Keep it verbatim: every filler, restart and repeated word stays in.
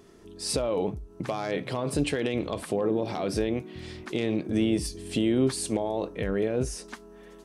So by concentrating affordable housing in these few small areas,